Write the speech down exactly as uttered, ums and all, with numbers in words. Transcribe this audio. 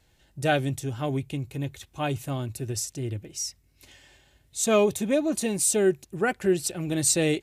dive into how we can connect Python to this database. So to be able to insert records, I'm going to say